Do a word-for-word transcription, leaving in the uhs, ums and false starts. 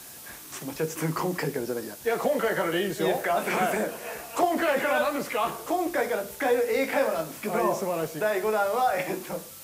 間違ってた今回からじゃないや。いや今回からでいいですよ。いいですか。すみません。今回から何ですか。今回から使える英会話なんですけど。素晴らしい。だいごだんはえっと。